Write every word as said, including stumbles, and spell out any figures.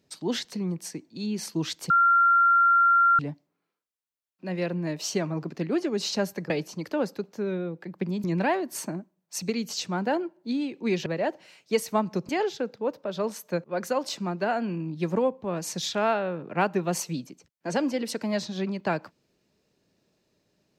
слушательницы и слушатели. Наверное, всем ЛГБТ-люди вот сейчас так говорите, никто вас тут как бы не, не нравится, соберите чемодан и уезжайте. Говорят, если вам тут держат, вот, пожалуйста, вокзал, чемодан, Европа, США, рады вас видеть. На самом деле все, конечно же, не так.